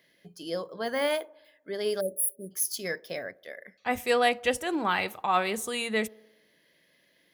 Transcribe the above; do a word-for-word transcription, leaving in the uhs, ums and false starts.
deal with it really like speaks to your character. I feel like just in life, obviously there's